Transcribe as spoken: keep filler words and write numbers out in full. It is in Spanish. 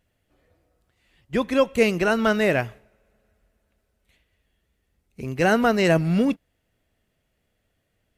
Yo creo que en gran manera, en gran manera, muchos